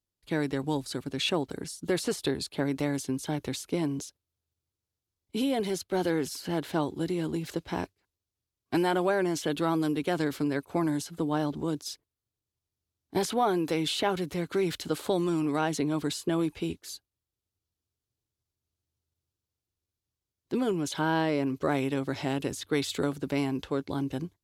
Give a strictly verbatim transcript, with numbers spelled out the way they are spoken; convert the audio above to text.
carried their wolves over their shoulders. Their sisters carried theirs inside their skins. He and his brothers had felt Lydia leave the pack, and that awareness had drawn them together from their corners of the wild woods. As one, they shouted their grief to the full moon rising over snowy peaks. The moon was high and bright overhead as Grace drove the band toward London.